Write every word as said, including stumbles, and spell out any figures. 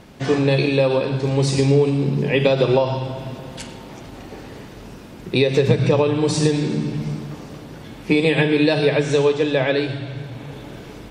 كنا إلا وأنتم مسلمون. عباد الله، ليتفكر المسلم في نعم الله عز وجل عليه